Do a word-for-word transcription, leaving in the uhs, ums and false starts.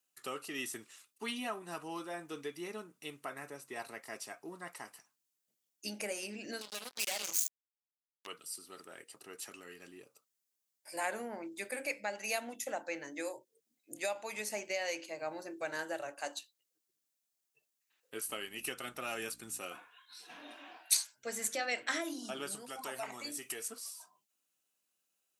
TikTok y dicen, fui a una boda en donde dieron empanadas de arracacha, una caca. Increíble, nos volvemos virales. Bueno, eso es verdad, hay que aprovechar la viralidad. Claro, yo creo que valdría mucho la pena. Yo, yo apoyo esa idea de que hagamos empanadas de arracacha. Está bien, ¿y qué otra entrada habías pensado? Pues es que, a ver, ¡ay! Tal vez un no, plato de jamones y quesos.